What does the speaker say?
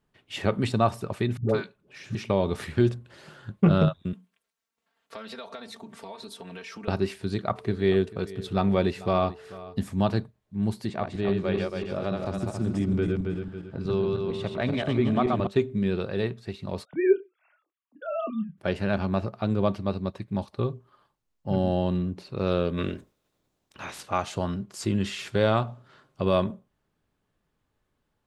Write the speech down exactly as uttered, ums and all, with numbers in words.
Ich habe mich danach auf jeden Fall viel schlauer gefühlt. ähm, Vor allem, ich hatte auch gar nicht die guten Voraussetzungen. In der Schule hatte ich Physik abgewählt, weil es mir zu langweilig war. Informatik musste ich abwählen, weil ich daran fast sitzen geblieben bin. Also ich habe eigentlich nur wegen Mathematik mir Elektrotechnik ausgewählt, weil ich halt einfach Math angewandte Mathematik mochte. Und ähm, das war schon ziemlich schwer, aber